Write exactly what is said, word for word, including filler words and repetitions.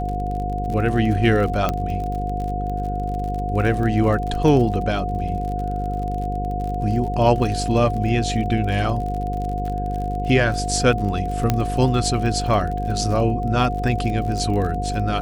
whatever you hear about me, whatever you are told about me, will you always love me as you do now? He asked suddenly from the fullness of his heart, as though not thinking of his words and not